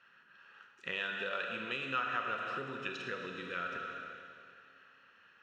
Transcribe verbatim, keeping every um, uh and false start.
And uh, you may not have enough privileges to be able to do that.